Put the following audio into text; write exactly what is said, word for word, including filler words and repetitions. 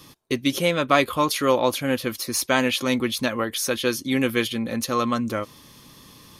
It became a bicultural alternative to Spanish-language networks such as Univision and Telemundo.